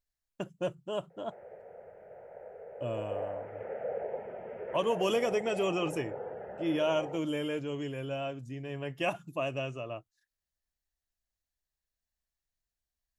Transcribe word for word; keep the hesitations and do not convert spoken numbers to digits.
आ, और वो बोलेगा देखना जोर जोर से कि यार तू ले ले जो भी ले ले, अब जीने में क्या फायदा है साला।